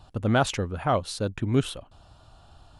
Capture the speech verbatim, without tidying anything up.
But the master of the house said to Musa,